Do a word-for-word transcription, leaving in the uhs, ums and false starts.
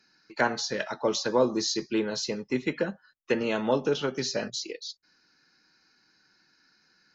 dedicant-se a qualsevol disciplina científica tenia moltes reticències.